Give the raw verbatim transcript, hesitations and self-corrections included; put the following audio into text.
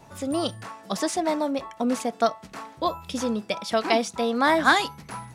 つにおすすめのお店とを記事にて紹介しています。はい、